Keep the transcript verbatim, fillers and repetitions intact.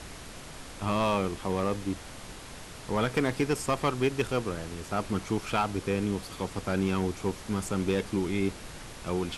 اه الحوارات دي. ولكن اكيد السفر بيدي خبرة، يعني ساعات ما تشوف شعب تاني وثقافة تانية وتشوف مثلا بياكلوا ايه او